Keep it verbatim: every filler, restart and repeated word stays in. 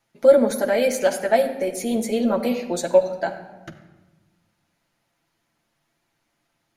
Põrmustada eestlaste väiteid siinse ilma kehvuse kohta.